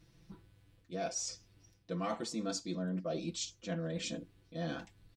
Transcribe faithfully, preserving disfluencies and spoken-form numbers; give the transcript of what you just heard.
Yes. Democracy must be learned by each generation. Yeah.